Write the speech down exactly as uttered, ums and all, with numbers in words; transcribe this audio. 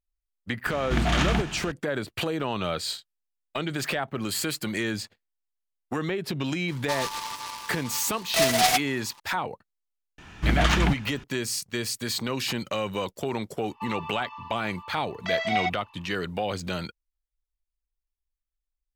Because another trick that is played on us under this capitalist system is we're made to believe that consumption is power. And that's where we get this this this notion of uh, quote unquote, you know, black buying power that, you know, Doctor Jared Ball has done